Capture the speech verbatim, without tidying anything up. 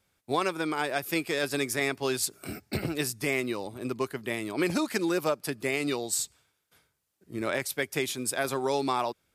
One of them, I, I think, as an example, is is Daniel in the book of Daniel. I mean, who can live up to Daniel's, you know, expectations as a role model?